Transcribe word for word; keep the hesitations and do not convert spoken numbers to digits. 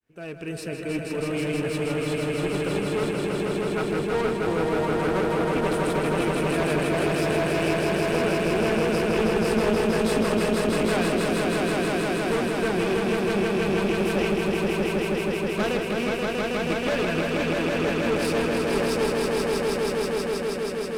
De prensa que hoy por hoy hay en la ciudad de San